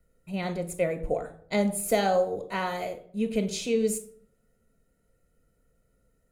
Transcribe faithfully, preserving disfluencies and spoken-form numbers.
hand, it's very poor. And so uh, you can choose